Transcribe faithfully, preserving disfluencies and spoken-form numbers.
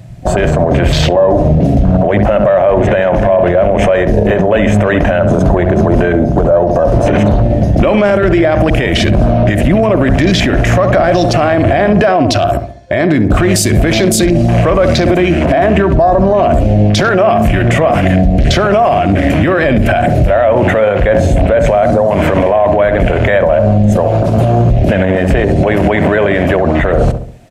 System was just slow. We pump our hose down probably, I'm gonna say at least three times as quick as we do with the old pumping system. No matter the application, if you want to reduce your truck idle time and downtime and increase efficiency, productivity, and your bottom line, turn off your truck. Turn on your Impact. Our old truck, that's that's like going from a log wagon to a Cadillac. So, I mean, it's it. We, we've really enjoyed the truck.